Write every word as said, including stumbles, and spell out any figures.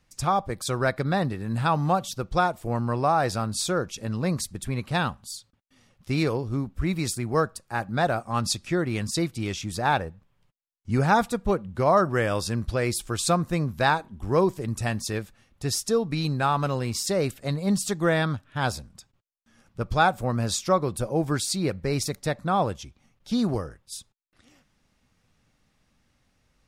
topics are recommended and how much the platform relies on search and links between accounts. Thiel, who previously worked at Meta on security and safety issues, added, "You have to put guardrails in place for something that growth intensive to still be nominally safe, and Instagram hasn't. The platform has struggled to oversee a basic technology, keywords.